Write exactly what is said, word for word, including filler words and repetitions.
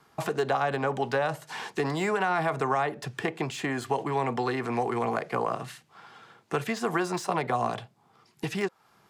prophet that died a noble death, then you and I have the right to pick and choose what we want to believe and what we want to let go of. But if he's the risen Son of God, if he is